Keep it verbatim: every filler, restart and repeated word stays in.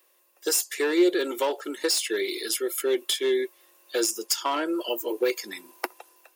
This period in Vulcan history is referred to as the Time of Awakening.